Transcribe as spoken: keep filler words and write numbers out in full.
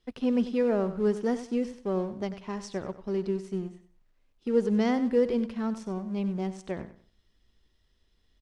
there came a hero who was less youthful than Castor or Polydeuces. He was a man good in counsel named Nestor.